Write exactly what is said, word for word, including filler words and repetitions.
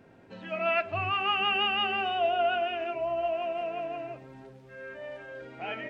Sur la terre, salut